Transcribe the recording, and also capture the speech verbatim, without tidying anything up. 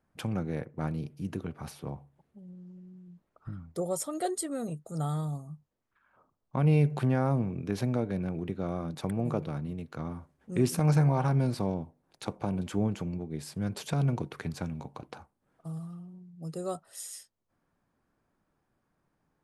엄청나게 많이 이득을 봤어. 음, 음. 너가 선견지명이 있구나. 아니, 그냥 내 생각에는 우리가 응, 전문가도 아니니까 응, 응. 일상생활 하면서 접하는 좋은 종목이 있으면 투자하는 것도 괜찮은 것 같아. 아, 뭐 내가